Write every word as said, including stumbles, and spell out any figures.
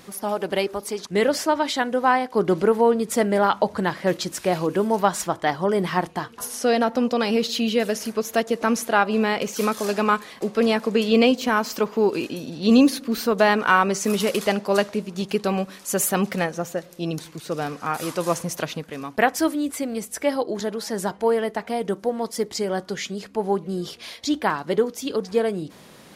Z toho dobrý pocit. Miroslava Šandová jako dobrovolnice myla okna Chelčického domova svatého Linharta. Co je na tomto nejhezčí, že ve své podstatě tam strávíme i s těma kolegama úplně jakoby jiný čas, trochu jiným způsobem a myslím, že i ten kolektiv díky tomu se semkne zase jiným způsobem a je to vlastně strašně prima. Pracovníci městského úřadu se zapojili také do pomoci při letošních povodních, říká vedoucí oddělení